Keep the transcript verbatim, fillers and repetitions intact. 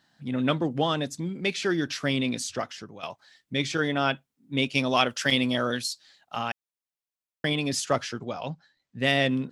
You know, number one, it's make sure your training is structured well. Make sure you're not making a lot of training errors. Uh, training is structured well. Then